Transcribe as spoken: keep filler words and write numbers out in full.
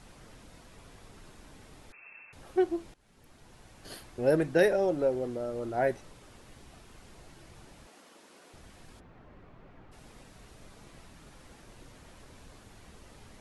وهي متضايقة ولا ولا ولا عادي؟